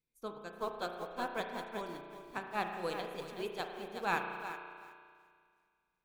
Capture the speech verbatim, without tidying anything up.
ส่งผลกระทบต่อสุขภาพประชาชนทางการป่วยและเสียชีวิตจากพิษสุรา